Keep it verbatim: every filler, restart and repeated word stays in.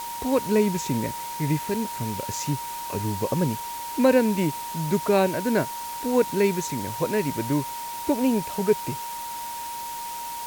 ꯄꯣꯠ ꯂꯩꯕꯁꯤꯡꯅ ꯔꯤꯐꯟ ꯐꯪꯕ ꯑꯁꯤ ꯑꯔꯨꯕ ꯑꯃꯅꯤ, ꯃꯔꯝꯗꯤ ꯗꯨꯀꯥꯟ ꯑꯗꯨꯅ ꯄꯣꯠ ꯂꯩꯕꯁꯤꯡꯅ ꯍꯣꯠꯅꯔꯤꯕꯗꯨ ꯄꯨꯛꯅꯤꯡ ꯊꯧꯒꯠꯇꯦ꯫